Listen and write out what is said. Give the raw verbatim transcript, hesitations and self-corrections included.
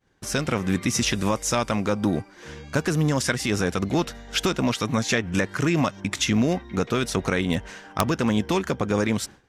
Центра в две тысячи двадцатом году. Как изменилась Россия за этот год? Что это может означать для Крыма и к чему готовится Украине? Об этом и не только поговорим с